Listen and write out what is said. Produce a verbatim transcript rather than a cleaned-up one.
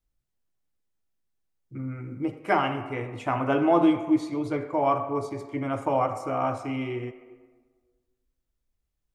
mh, meccaniche, diciamo, dal modo in cui si usa il corpo, si esprime la forza, si...